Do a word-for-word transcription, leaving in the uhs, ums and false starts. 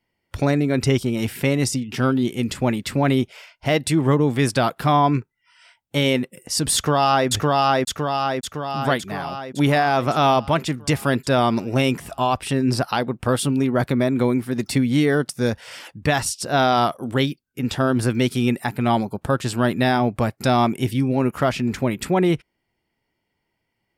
planning on taking a fantasy journey in twenty twenty, head to rotoviz dot com and subscribe, subscribe, subscribe, subscribe right now. We have a bunch of different um, length options. I would personally recommend going for the two year. It's the best uh, rate in terms of making an economical purchase right now. But um, if you want to crush it in twenty twenty,